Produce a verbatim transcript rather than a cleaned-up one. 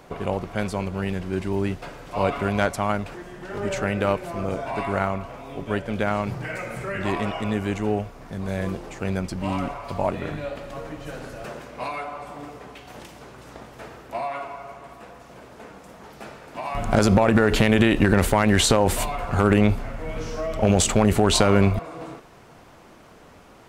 It all depends on the Marine individually, but during that time, we'll be trained up from the, the ground. We'll break them down into an individual and then train them to be a body bearer. As a body bearer candidate, you're going to find yourself hurting almost twenty-four seven.